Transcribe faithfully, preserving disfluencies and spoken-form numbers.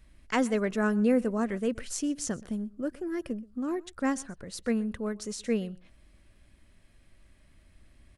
As they were drawing near the water, they perceived something looking like a large grasshopper springing towards the stream.